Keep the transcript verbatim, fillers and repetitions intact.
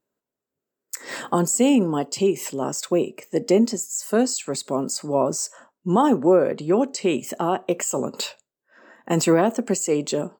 On seeing my teeth last week, the dentist's first response was, "My word, your teeth are excellent." And throughout the procedure,